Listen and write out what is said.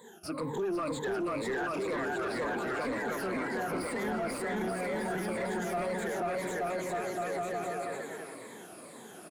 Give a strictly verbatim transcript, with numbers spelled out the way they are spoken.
It's a complete lunch, lunch, lunch, lunch, lunch, lunch, lunch,